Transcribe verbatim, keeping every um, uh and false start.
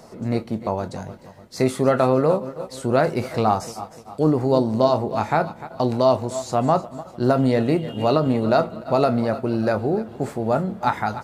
নেকি পাওয়া যায়। সেই সূরাটা হলো সূরা ইখলাস। কুল হুয়াল্লাহু আহাদ আল্লাহুস সামাদ লাম ইয়ালিদ ওয়া লাম ইউলাদ ওয়া লাম ইয়াকুল লাহু কুফুয়ান আহাদ।